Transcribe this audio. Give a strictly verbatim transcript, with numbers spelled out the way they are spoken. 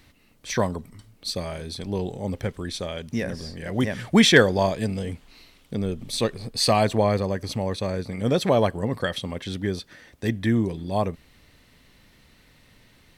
stronger size, a little on the peppery side. Yes. Everything. Yeah, we yeah. we share a lot in the in the size wise. I like the smaller size, and that's why I like Roma Craft so much, is because they do a lot of